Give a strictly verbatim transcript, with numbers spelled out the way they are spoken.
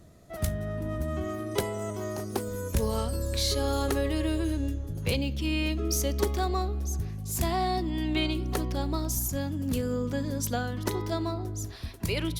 Bu akşam ölürüm, beni kimse tutamaz. Sen beni tutamazsın, yıldızlar tutamaz. Bir uç